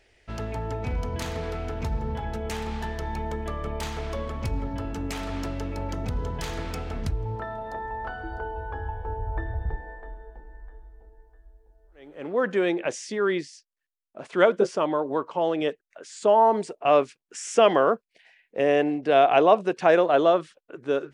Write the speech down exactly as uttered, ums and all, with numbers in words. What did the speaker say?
And we're doing a series uh, throughout the summer. We're calling it Psalms of Summer. And uh, I love the title. I love the